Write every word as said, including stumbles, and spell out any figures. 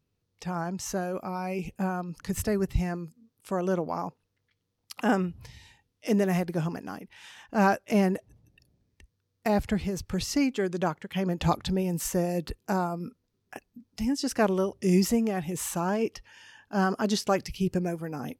time, so I um, could stay with him for a little while. Um, and then I had to go home at night. Uh, and after his procedure, the doctor came and talked to me and said, um, Dan's just got a little oozing at his site. Um, I just like to keep him overnight.